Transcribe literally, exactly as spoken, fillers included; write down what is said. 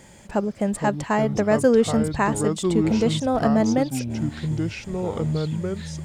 Republicans have tied the resolution's passage to conditional amendments